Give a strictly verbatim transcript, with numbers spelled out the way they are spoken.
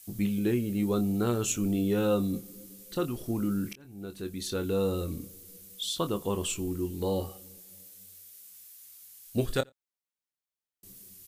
بالليل والناس نيام تدخل الجنة بسلام. صدق رسول الله. محترم